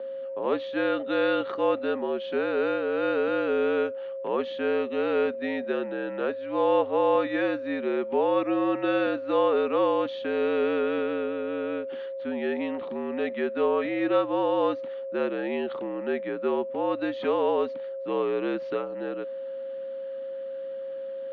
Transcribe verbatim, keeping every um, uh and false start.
عاشق خود ماشه، عاشق دیدن نجواهای زیر بارون زائراشه. توی این خونه گدایی رواست، در این خونه گدا پادشاست، زائر صحنه